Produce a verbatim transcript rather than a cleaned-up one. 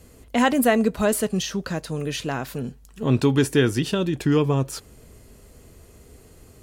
Er hat in seinem gepolsterten Schuhkarton geschlafen. Und du bist dir sicher, die Tür war zu?